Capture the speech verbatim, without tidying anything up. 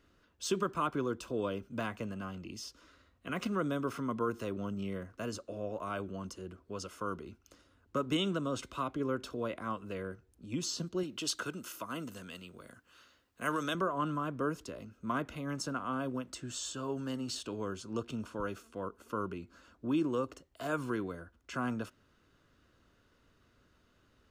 Super popular toy back in the nineties. And I can remember from my birthday one year, that is all I wanted was a Furby. But being the most popular toy out there, you simply just couldn't find them anywhere. And I remember on my birthday, my parents and I went to so many stores looking for a Fur- Furby. We looked everywhere trying to